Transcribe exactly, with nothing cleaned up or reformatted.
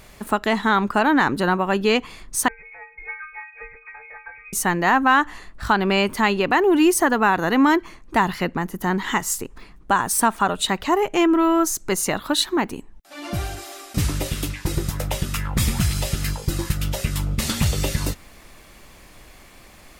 اتفاق همکارانم جناب آقای سنده و خانم طیبه نوری صدا بردارمان در خدمتتان هستیم. با سفر و چکر امروز بسیار خوش آمدین.